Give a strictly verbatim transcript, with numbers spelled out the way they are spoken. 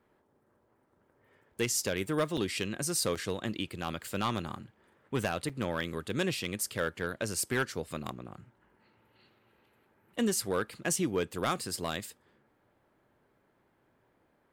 They study the revolution as a social and economic phenomenon, without ignoring or diminishing its character as a spiritual phenomenon. In this work, as he would throughout his life,